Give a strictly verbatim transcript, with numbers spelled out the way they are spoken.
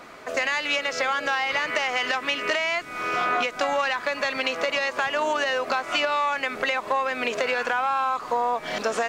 Nacional viene llevando adelante desde el dos mil tres y estuvo la gente del Ministerio de Salud, de Educación, Empleo Joven, Ministerio de Trabajo. Entonces